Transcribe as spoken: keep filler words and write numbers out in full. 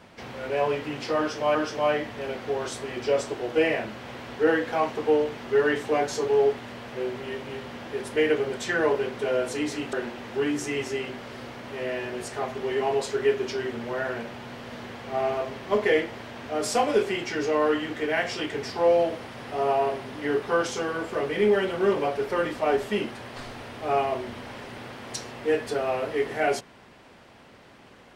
an L E D charge light, and of course the adjustable band. Very comfortable, very flexible. And you, you, it's made of a material that uh, is easy and breathes easy, and it's comfortable. You almost forget that you're even wearing it. Um, okay, uh, some of the features are you can actually control um, your cursor from anywhere in the room up to thirty-five feet. Um, it, uh, it has